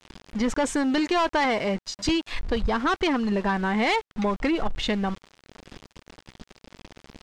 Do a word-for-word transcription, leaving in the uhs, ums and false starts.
जिसका सिंबल क्या होता है एच जी। तो यहाँ पे हमने लगाना है मर्करी ऑप्शन नंबर